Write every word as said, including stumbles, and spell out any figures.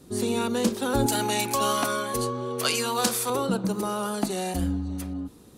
See, I make plans, I make plans, but you are full of demands, yeah.